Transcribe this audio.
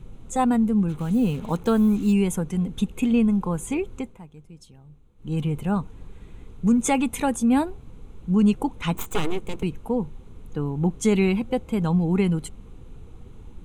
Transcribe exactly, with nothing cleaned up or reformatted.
짜 만든 물건이 어떤 이유에서든 비틀리는 것을 뜻하게 되죠. 예를 들어 문짝이 틀어지면 문이 꼭 닫히지 않을 때도 있고, 또 목재를 햇볕에 너무 오래 노출